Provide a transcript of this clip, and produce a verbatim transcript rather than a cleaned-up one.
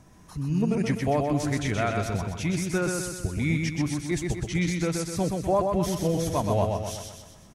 Número de fotos retiradas com artistas, políticos, esportistas são fotos com os famosos.